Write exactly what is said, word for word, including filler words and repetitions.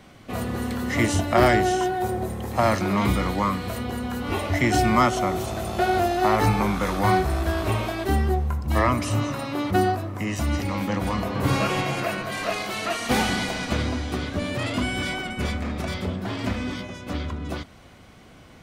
His eyes are number one. His muscles are number one. Ramses is the number one.